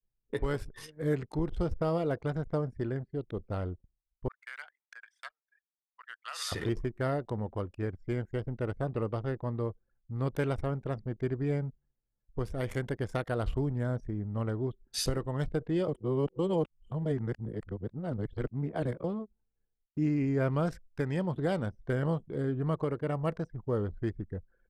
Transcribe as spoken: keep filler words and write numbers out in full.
Pues el curso estaba, la clase estaba en silencio total, porque era interesante, porque claro, la Sí, física, como cualquier ciencia, es interesante. Lo que pasa es que cuando no te la saben transmitir bien, pues hay gente que saca las uñas y no le gusta. sí, Pero con este tío, todo, todo, hombre, ne- ne- gobernando, mi área, oh, y además teníamos ganas. Tenemos, eh, yo me acuerdo que era martes y jueves física.